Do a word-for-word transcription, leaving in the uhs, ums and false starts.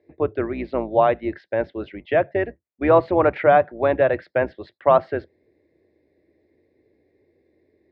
put the reason why the expense was rejected. We also want to track when that expense was processed